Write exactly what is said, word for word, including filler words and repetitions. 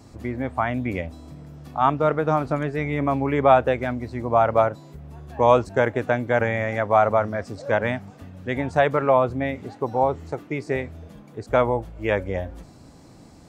Rupees में fine भी है। आमतौर पे तो हम समझते हैं कि ये मामूली बात है कि हम किसी को बार बार कॉल्स करके तंग कर रहे हैं या बार बार मैसेज कर रहे हैं, लेकिन साइबर लॉज़ में इसको बहुत सख्ती से इसका वो किया गया है।